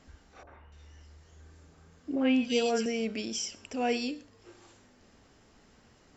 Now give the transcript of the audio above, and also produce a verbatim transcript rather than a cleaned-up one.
мои дела заебись твои